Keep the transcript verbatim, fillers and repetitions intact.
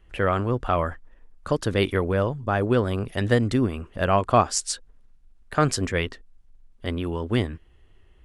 chapter on willpower. Cultivate your will by willing and then doing at all costs. Concentrate, and you will win.